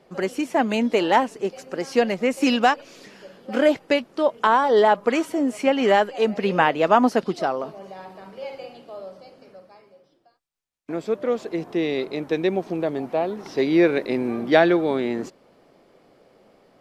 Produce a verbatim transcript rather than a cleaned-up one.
Precisamente las expresiones de Silva respecto a la presencialidad en primaria. Vamos a escucharlo. Nosotros este, entendemos fundamental seguir en diálogo en